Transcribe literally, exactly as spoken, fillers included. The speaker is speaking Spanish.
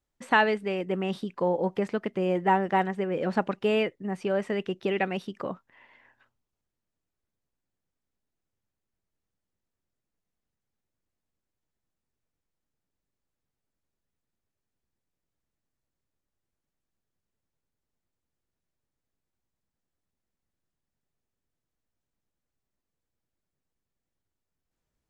sabes de, de México o qué es lo que te da ganas de ver? O sea, ¿por qué nació ese de que quiero ir a México?